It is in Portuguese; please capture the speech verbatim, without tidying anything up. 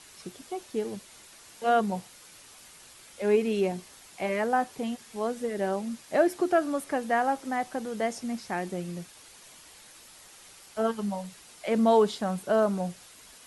O que que é aquilo? Amo. Eu iria. Ela tem vozeirão. Eu escuto as músicas dela na época do Destiny Child ainda. Amo. Emotions, amo.